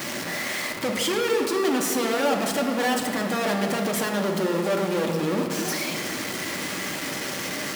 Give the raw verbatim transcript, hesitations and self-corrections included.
Το πιο ωραίο κείμενο θεωρώ από αυτά που γράφτηκαν τώρα μετά το θάνατο του Γιώργου Γεωργίου